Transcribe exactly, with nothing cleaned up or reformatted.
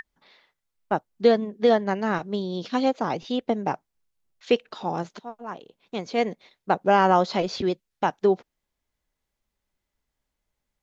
แบบเดือนเดือนนั้นอ่ะมีค่าใช้จ่ายที่เป็นแบบฟิกคอสเท่าไหร่อย่างเช่นแบบเวลาเราใช้ชีวิตแบบดู